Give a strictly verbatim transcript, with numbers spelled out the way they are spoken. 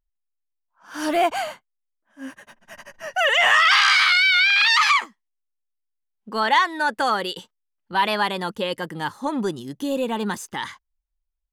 あれ、うわご覧の通り、我々の計画が本部に受け入れられました。